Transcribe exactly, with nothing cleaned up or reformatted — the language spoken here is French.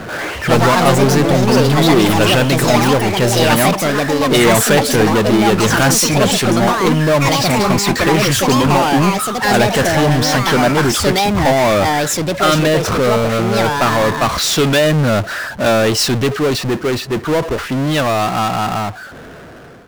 Tu vas devoir arroser ton bourgeois et il va jamais grandir ou quasi rien. Et en fait, il y a des, il y a des racines absolument énormes qui sont en train de se créer jusqu'au moment où, à la quatrième ou cinquième année, le truc il prend euh, un mètre euh, par, par semaine, euh, il se déploie, il se déploie, il se déploie pour finir à... à, à